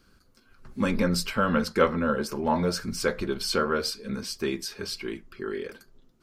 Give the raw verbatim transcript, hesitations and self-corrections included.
Lincoln's term as governor is the longest consecutive service in the state's history. Period.